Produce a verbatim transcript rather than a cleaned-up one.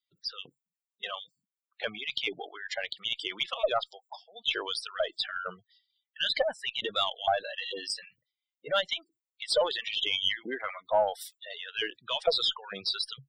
to, you know, communicate what we were trying to communicate. We felt gospel culture was the right term. And I was kind of thinking about why that is. And, you know, I think it's always interesting. You, we were talking about golf. Uh, you know, there, golf has a scoring system.